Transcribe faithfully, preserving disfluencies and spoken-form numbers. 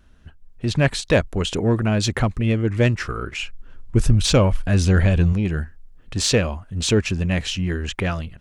His next step was to organize a company of adventurers, with himself as their head and leader, to sail in search of the next year's galleon.